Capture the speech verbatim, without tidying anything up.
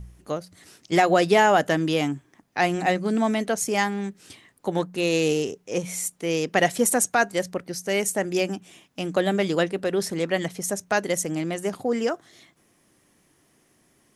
La guayaba también. En algún momento hacían como que este para fiestas patrias, porque ustedes también en Colombia, al igual que Perú, celebran las fiestas patrias en el mes de julio.